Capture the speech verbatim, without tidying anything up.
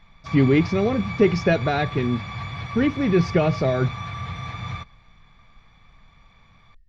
few weeks, and I wanted to take a step back and briefly discuss our